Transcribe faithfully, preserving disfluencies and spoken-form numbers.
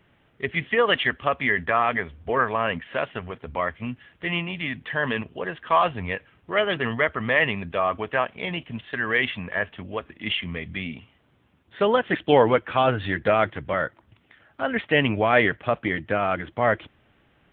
If you feel that your puppy or dog is borderline excessive with the barking, then you need to determine what is causing it rather than reprimanding the dog without any consideration as to what the issue may be. So let's explore what causes your dog to bark. Understanding why your puppy or dog is barking